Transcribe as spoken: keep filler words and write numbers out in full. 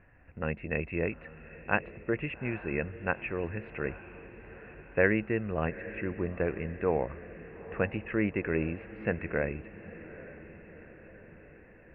nineteen eighty-eight, at the British Museum, Natural History. Very dim light through window indoor, twenty-three degrees centigrade.